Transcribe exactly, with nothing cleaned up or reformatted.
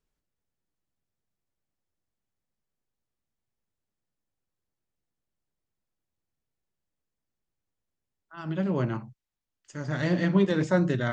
Ah, mirá qué bueno. O sea, o sea, es, es muy interesante la,